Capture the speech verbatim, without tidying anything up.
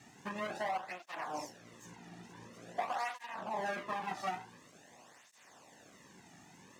tumulong sa aking panahon. Papaano ang buhay para sa